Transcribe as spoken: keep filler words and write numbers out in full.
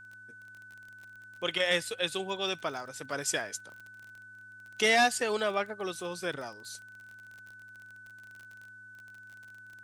Porque es, es un juego de palabras, se parece a esto. ¿Qué hace una vaca con los ojos cerrados?